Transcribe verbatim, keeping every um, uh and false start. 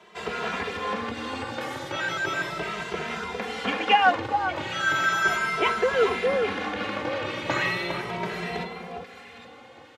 Here we go! Yahoo!